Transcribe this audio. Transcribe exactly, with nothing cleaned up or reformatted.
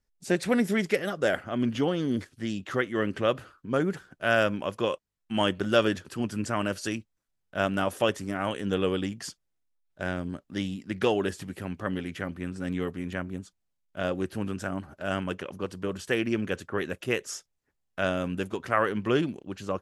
So twenty-three is getting up there. I'm enjoying the create your own club mode. Um, I've got my beloved Taunton Town F C um, now fighting it out in the lower leagues. Um, the the goal is to become Premier League champions and then European champions uh, with Taunton Town. Um, I got, I've got to build a stadium, get to create their kits. Um, they've got Claret and Blue, which is our